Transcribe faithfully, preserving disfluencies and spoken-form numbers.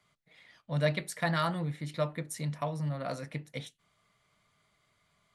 Und da gibt's keine Ahnung, wie viel, ich glaube, gibt zehntausend oder also es gibt echt